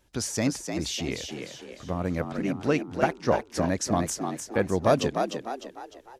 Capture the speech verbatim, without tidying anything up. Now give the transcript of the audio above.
percent this year, providing a pretty bleak backdrop to next month's federal budget.